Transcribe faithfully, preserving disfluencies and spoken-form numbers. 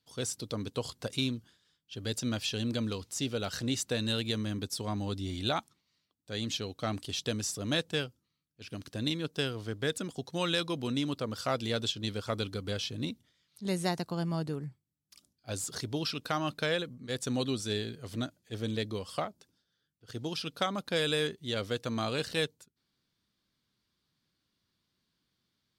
פוחסת אותם בתוך תאים, שבעצם מאפשרים גם להוציא ולהכניס את האנרגיה מהם בצורה מאוד יעילה, תאים שאורכם כ-שנים עשר מטר, יש גם קטנים יותר, ובעצם אנחנו כמו לגו בונים אותם אחד ליד השני ואחד על גבי השני. לזה אתה קורא מודול. אז חיבור של כמה כאלה, בעצם מודול זה אבן, אבן לגו אחת, וחיבור של כמה כאלה יהווה את המערכת,